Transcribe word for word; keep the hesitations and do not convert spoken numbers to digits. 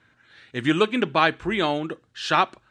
If you're looking to buy pre-owned, shop